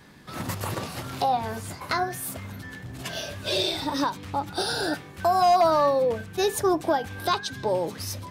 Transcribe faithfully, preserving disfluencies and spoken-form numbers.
Airs aus. Oh, this looks like vegetables.